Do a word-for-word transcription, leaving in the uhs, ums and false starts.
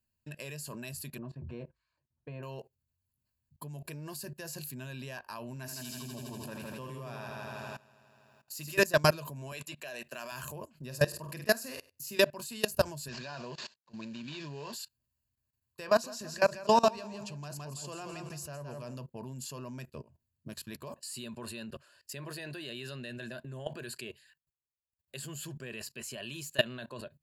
eres honesto y que no sé qué, pero como que no se te hace al final del día aún así como contradictorio a, si quieres llamarlo como ética de trabajo, ya sabes, porque te hace, si de por sí ya estamos sesgados como individuos, te vas a sesgar todavía mucho más por solamente estar abogando por un solo método. ¿Me explico? cien por ciento. cien por ciento, y ahí es donde entra el tema. No, pero es que es un súper especialista en una cosa.